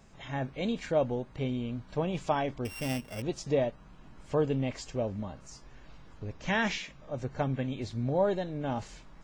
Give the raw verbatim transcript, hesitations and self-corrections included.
have any trouble paying twenty-five percent of its debt for the next twelve months. The cash of the company is more than enough